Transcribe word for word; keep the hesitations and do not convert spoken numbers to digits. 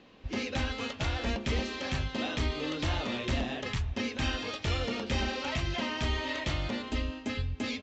Y vamos a la fiesta, vamos a bailar. Y vamos todos a bailar.